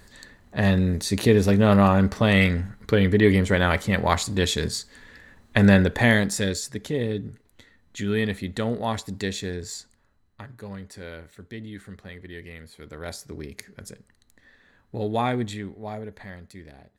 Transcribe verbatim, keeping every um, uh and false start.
And the kid is like, no, no, I'm playing playing video games right now. I can't wash the dishes. And then the parent says to the kid, Julian, if you don't wash the dishes, I'm going to forbid you from playing video games for the rest of the week. That's it. Well, why would you, why would a parent do that?